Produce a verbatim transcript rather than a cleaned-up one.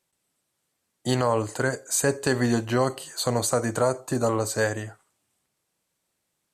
Inoltre, sette videogiochi sono stati tratti dalla serie.